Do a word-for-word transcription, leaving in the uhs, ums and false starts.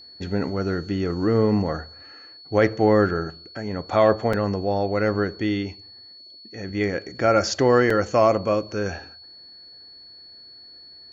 whether it be a room or whiteboard or, you know, PowerPoint on the wall, whatever it be. Have you got a story or a thought about the